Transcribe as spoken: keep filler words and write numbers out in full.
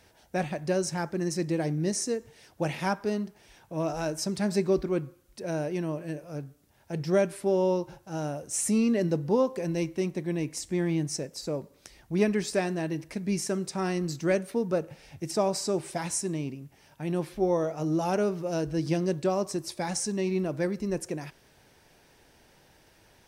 That ha- does happen. And they say, did I miss it? What happened? Or, uh, sometimes they go through a, uh, you know, a, a, a dreadful uh, scene in the book, and they think they're going to experience it. So we understand that it could be sometimes dreadful, but it's also fascinating. I know for a lot of uh, the young adults, it's fascinating of everything that's going to happen.